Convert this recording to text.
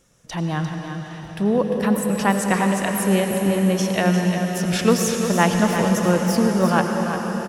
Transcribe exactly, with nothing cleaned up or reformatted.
Tanja, du kannst ein kleines Geheimnis erzählen, nämlich ähm, zum Schluss vielleicht noch für unsere Zuhörer